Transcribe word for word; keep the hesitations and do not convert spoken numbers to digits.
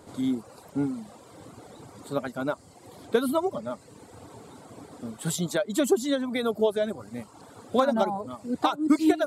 き、うん。そんな感じかな。で、そんなもんかな。うん、初心者。一応初心者向けの講座やね、これね。他なんかあるかな。あ、吹き方、